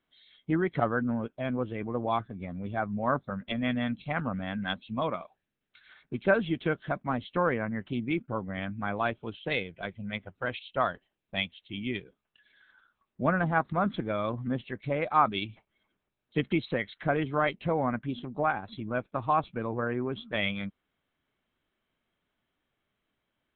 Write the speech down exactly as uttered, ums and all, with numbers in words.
He recovered and was able to walk again. We have more from N N N cameraman Matsumoto. Because you took up my story on your T V program, my life was saved. I can make a fresh start, thanks to you. One and a half months ago, Mister K. Abe, fifty-six, cut his right toe on a piece of glass. He left the hospital where he was staying and